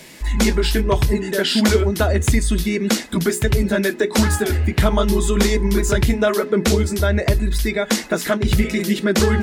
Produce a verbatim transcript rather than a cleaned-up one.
Ihr bestimmt noch in der Schule und da erzählst du jedem, du bist im Internet der Coolste. Wie kann man nur so leben mit seinen Kinder-Rap-Impulsen? Deine Adlibs, Digga, das kann ich wirklich nicht mehr dulden.